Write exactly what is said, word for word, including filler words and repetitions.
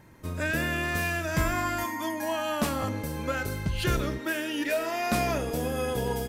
And I'm the one that should have been yours.